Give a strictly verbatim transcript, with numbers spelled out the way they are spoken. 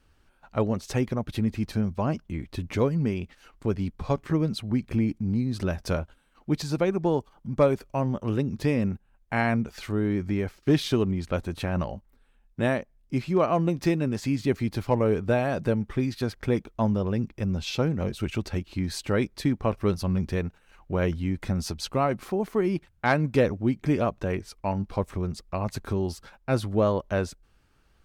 I want to take an opportunity to invite you to join me for the Podfluence Weekly newsletter, which is available both on LinkedIn and through the official newsletter channel. Now, if you are on LinkedIn and it's easier for you to follow there, then please just click on the link in the show notes, which will take you straight to Podfluence on LinkedIn, where you can subscribe for free and get weekly updates on Podfluence articles, as well as